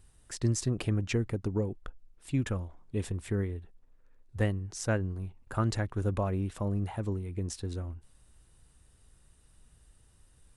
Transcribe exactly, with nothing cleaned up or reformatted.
Next instant came a jerk at the rope, futile, if infuriated. Then, suddenly, contact with a body falling heavily against his own.